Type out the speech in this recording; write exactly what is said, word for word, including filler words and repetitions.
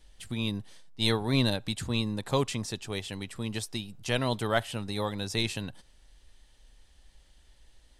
between the arena, between the coaching situation, between just the general direction of the organization.